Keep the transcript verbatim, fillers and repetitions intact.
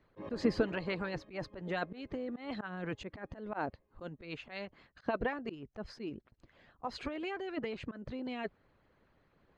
ਤੁਸੀਂ ਸੁਣ ਰਹੇ ਹੋ ਐਸ ਪੀ ਐਸ ਪੰਜਾਬੀ ਤੇ ਮੈਂ ਹਾਂ ਰੁਚਿਕਾ ਤਲਵਾਰ। ਹੁਣ ਪੇਸ਼ ਹੈ ਖਬਰਾਂ ਦੀ ਤਫਸੀਲ। ਆਸਟ੍ਰੇਲੀਆ ਦੇ ਵਿਦੇਸ਼ ਮੰਤਰੀ ਨੇ ਅੱਜ